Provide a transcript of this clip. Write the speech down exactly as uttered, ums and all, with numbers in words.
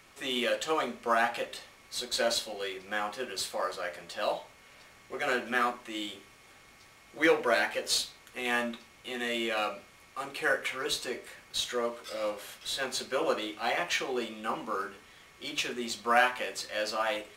The uh, towing bracket successfully mounted as far as I can tell. We're going to mount the wheel brackets, and in a uh, uncharacteristic stroke of sensibility, I actually numbered each of these brackets as I